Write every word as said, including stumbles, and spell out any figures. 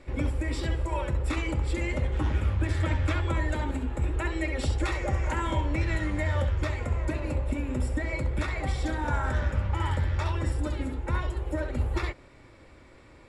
You fishing for attention? Bitch, I got my lummy. That nigga straight. I don't need a nail back. Baby team, stay patient. I'm always looking out for the